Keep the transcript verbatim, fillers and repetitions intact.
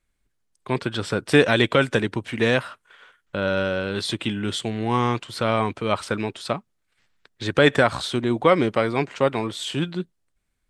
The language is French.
Comment te dire ça? Tu sais, à l'école, t'as les populaires, euh, ceux qui le sont moins, tout ça, un peu harcèlement, tout ça. J'ai pas été harcelé ou quoi, mais par exemple, tu vois, dans le sud.